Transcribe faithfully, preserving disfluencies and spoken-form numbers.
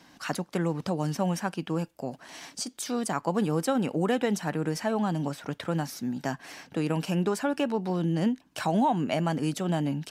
가족들로부터 원성을 사기도 했고 시추 작업은 여전히 오래된 자료를 사용하는 것으로 드러났습니다. 또 이런 갱도 설계 부분은 경험에만 의존하는